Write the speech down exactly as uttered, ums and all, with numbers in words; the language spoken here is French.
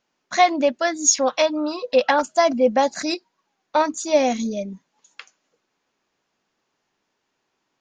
prennent des positions ennemies et installent des batteries antiaériennes.